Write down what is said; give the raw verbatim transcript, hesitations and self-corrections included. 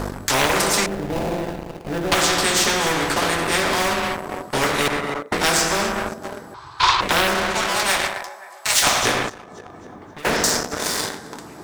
regurgitation, or we call it A R, or asthma, and put on each object. Yes?